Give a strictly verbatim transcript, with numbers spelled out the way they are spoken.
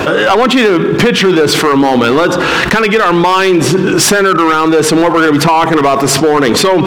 I want you to picture this for a moment. Let's kind of get our minds centered around this and what we're going to be talking about this morning. So